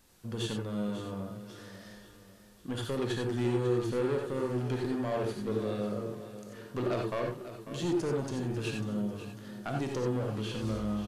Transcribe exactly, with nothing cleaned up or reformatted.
باش ما يختارلكش هاد الفريق بكري معروف بالألقاب. جيت أنا تاني باش عندي طموح باش